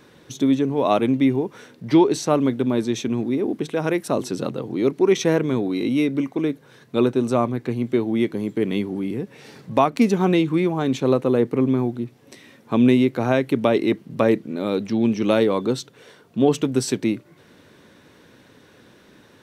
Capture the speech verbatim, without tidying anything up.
Division हो, RNB हो, जो इस साल मैग्नेटाइजेशन हुई है वो पिछले हर एक साल से ज़्यादा हुई है और पूरे शहर में हुई है। ये बिल्कुल एक गलत इल्ज़ाम है, कहीं पे हुई है कहीं पे नहीं हुई है। बाकी जहाँ नहीं हुई वहाँ इंशाल्लाह ताला अप्रैल में होगी। हमने ये कहा है कि bye by June, July, August most of the city